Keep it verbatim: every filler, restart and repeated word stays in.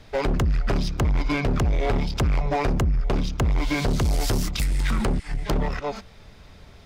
It's better than yours, damn right. It's better than yours, I teach you. I have